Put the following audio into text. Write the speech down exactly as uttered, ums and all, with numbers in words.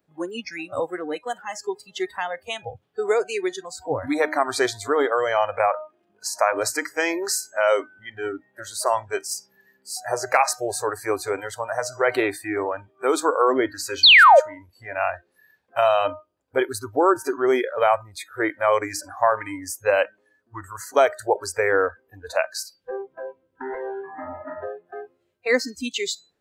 When You Dream over to Lakeland High School teacher Tyler Campbell, who wrote the original score. We had conversations really early on about stylistic things. Uh, you know, there's a song that's has a gospel sort of feel to it, and there's one that has a reggae feel, and those were early decisions between he and I. Um, but it was the words that really allowed me to create melodies and harmonies that would reflect what was there in the text. Harrison teachers